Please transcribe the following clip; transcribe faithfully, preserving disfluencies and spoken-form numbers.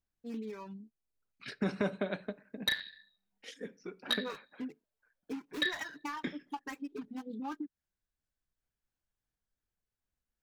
Helium. So. Also, ich, ich, ich, ja, ich tatsächlich im Perioden